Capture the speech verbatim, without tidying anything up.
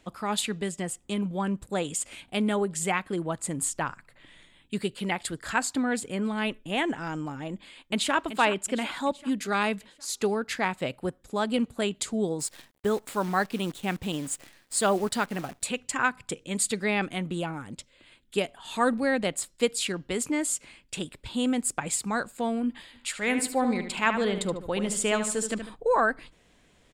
across your business in one place and know exactly what's in stock. You could connect with customers inline and online. And Shopify, and shop, it's going to help you drive store traffic with plug-and-play tools built for marketing campaigns. So we're talking about TikTok to Instagram and beyond. Get hardware that fits your business, take payments by smartphone, transform your tablet into a point-of-sale system, or